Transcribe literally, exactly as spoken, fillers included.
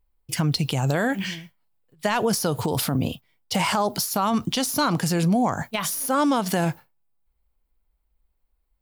come together. Mm-hmm. That was so cool for me to help some, just some, because there's more. Yeah. Some of the